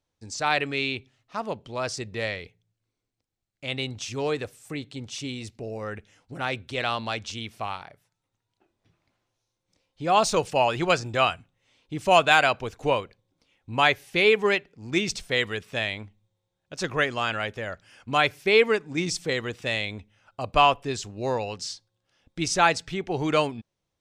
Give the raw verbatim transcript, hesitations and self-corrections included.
inside of me. Have a blessed day. And enjoy the freaking cheese board when I get on my G five. He also followed, he wasn't done. He followed that up with, quote, my favorite, least favorite thing, that's a great line right there. My favorite, least favorite thing about this Worlds, besides people who don't